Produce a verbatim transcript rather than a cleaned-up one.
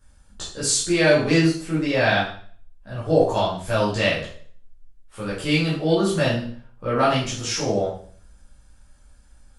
A spear whizzed through the air, and Hakon fell dead, for the king and all his men were running to the shore.